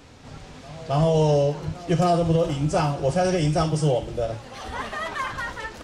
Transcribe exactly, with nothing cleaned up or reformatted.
然后又看到这么多营帐，我猜这个营帐不是我们的。